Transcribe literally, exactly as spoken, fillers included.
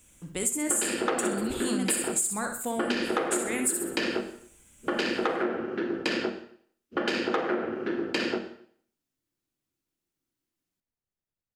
business, doing payments by smartphone, transfer.